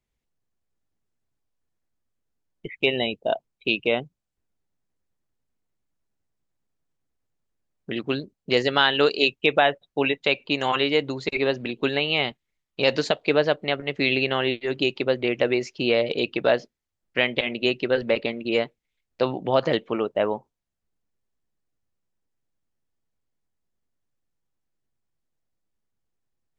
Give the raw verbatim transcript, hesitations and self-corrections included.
Skill नहीं था। ठीक है। बिल्कुल। जैसे मान लो एक के पास फुल स्टैक की नॉलेज है, दूसरे के पास बिल्कुल नहीं है। या तो सबके पास अपने अपने फील्ड की नॉलेज हो कि एक के पास डेटाबेस की है, एक के पास फ्रंट एंड की है, एक के पास बैक एंड की है। तो वो बहुत हेल्पफुल होता है वो।